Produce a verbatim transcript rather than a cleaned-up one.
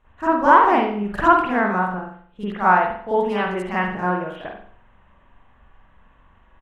"How glad I am you've come, Karamaka," he cried, holding out his hand to Alyosha.